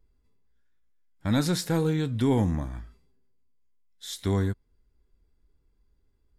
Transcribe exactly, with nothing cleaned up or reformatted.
Она застала ее дома, стоя